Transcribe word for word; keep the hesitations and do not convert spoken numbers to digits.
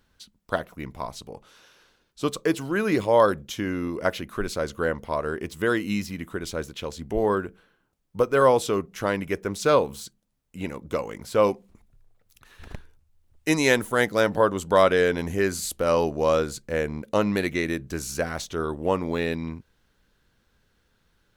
It's practically impossible. So it's it's really hard to actually criticize Graham Potter. It's very easy to criticize the Chelsea board, but they're also trying to get themselves, you know, going. So in the end, Frank Lampard was brought in, and his spell was an unmitigated disaster. One win.